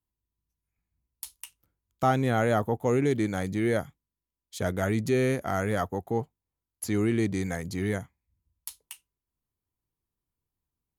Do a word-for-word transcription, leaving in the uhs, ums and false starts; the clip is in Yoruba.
Ta ni ààrẹ àkọ́kọ́ orílẹ̀-èdè Nàìjíríà? Shagari jẹ́ ààrẹ àkọ́kọ́ ti orílẹ̀-èdè Nàìjíríà.